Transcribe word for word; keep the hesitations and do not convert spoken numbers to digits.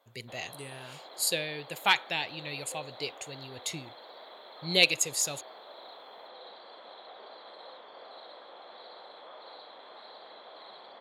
been there. Yeah. So the fact that, you know, your father dipped when you were two, negative self.